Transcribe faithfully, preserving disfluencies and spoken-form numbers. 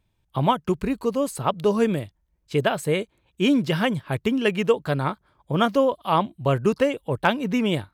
ᱟᱢᱟᱜ ᱴᱩᱯᱨᱤ ᱠᱚᱫᱚ ᱥᱟᱵ ᱫᱚᱦᱚᱭ ᱢᱮ, ᱪᱮᱫᱟᱜ ᱥᱮ ᱤᱧ ᱡᱟᱦᱟᱸᱧ ᱦᱟᱹᱴᱤᱧ ᱞᱟᱹᱜᱤᱫᱚᱜ ᱠᱟᱱᱟ ᱚᱱᱟ ᱫᱚ ᱟᱢ ᱵᱟᱹᱨᱰᱩ ᱛᱮᱭ ᱚᱴᱟᱝ ᱤᱫᱤ ᱢᱮᱭᱟ ᱾